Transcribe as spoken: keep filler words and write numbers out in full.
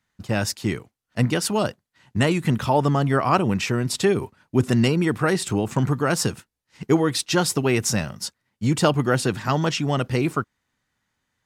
Q. And guess what? Now you can call them on your auto insurance too with the Name Your Price tool from Progressive. It works just the way it sounds. You tell Progressive how much you want to pay for